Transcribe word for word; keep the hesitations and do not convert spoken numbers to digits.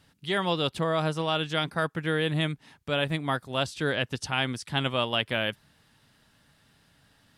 Guillermo del Toro has a lot of John Carpenter in him, but I think Mark Lester at the time is kind of a like a